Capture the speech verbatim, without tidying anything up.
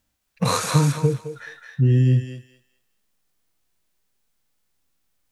散歩。えー